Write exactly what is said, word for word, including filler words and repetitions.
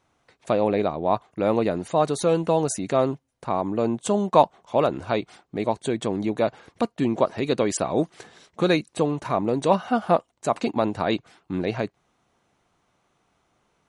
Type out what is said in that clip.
費奧里娜話，兩個人花咗相當嘅時間談論中國可能係美國最重要嘅不斷崛起嘅對手。佢哋仲談論咗黑客襲擊問題，唔理係